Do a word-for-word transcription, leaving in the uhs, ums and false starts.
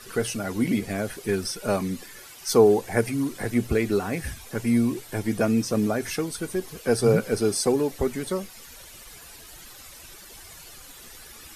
The question I really have is, um, so have you have you played live? Have you have you done some live shows with it as a mm-hmm. as a solo producer?